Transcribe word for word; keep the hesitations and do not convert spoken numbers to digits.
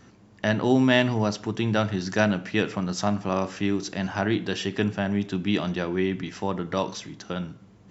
An old man who was putting down his gun appeared from the sunflower fields and hurried the shaken family to be on their way before the dogs return